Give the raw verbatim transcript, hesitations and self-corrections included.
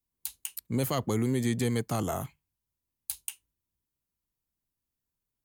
Mẹ́fà pẹ̀lú méje jẹ́ mẹ́tàlá.